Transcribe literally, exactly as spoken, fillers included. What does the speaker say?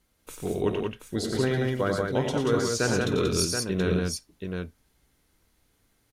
Ford was claimed by the Ottawa Senators in a, in a